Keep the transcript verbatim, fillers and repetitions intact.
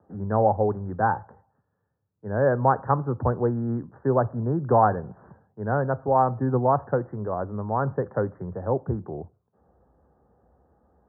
you know are holding you back. You know, it might come to the point where you feel like you need guidance, you know, and that's why I do the life coaching guys and the mindset coaching to help people.